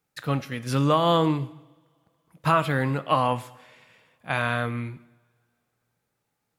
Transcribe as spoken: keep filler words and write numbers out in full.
country. There's a long pattern of um,